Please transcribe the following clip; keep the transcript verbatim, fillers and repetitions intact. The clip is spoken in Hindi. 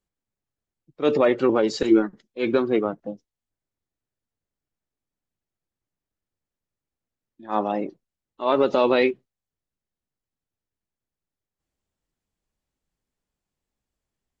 ट्रुथ भाई, ट्रू भाई, सही बात, एकदम सही बात है। हाँ भाई। और बताओ भाई।